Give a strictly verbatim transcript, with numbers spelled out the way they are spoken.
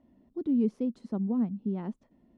"What do you say to some wine?" he asked.